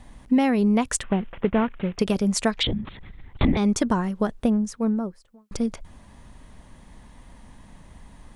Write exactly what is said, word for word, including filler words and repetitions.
Mary next went to the doctor to get instructions, and then to buy what things were most wanted.